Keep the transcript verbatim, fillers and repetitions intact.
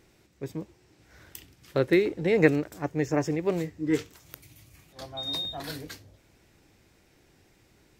Wis berarti ini kan administrasi ini pun nih. Nggih. Sampun nggih.